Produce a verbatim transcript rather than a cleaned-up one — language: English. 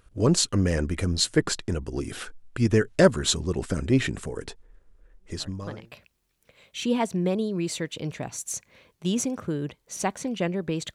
Once a man becomes fixed in a belief, be there ever so little foundation for it, his mind... Clinic. She has many research interests. These include sex and gender-based